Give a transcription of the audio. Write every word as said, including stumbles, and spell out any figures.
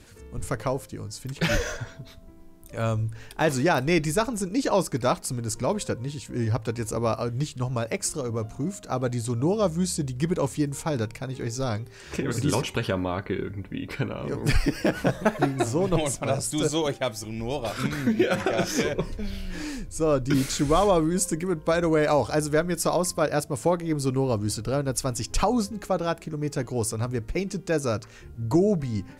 und verkauft die uns. Finde ich gut. ähm, also ja, nee, die Sachen sind nicht ausgedacht, zumindest glaube ich das nicht. Ich, ich habe das jetzt aber nicht nochmal extra überprüft, aber die Sonora-Wüste, die gibt es auf jeden Fall, das kann ich euch sagen. Okay, aber die Lautsprechermarke irgendwie, keine Ahnung. so noch was hast du so, ich habe Sonora. ja, so. so, die Chihuahua-Wüste gibt es, by the way, auch. Also wir haben hier zur Auswahl erstmal vorgegeben, Sonora-Wüste, dreihundertzwanzigtausend Quadratkilometer groß. Dann haben wir Painted Desert, Gobi,